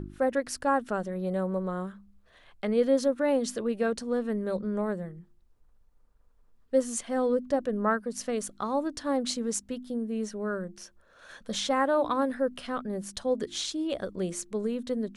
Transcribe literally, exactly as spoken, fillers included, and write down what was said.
Frederick's godfather, you know, Mamma. And it is arranged that we go to live in Milton Northern." Missus Hale looked up in Margaret's face all the time she was speaking these words. The shadow on her countenance told that she at least believed in the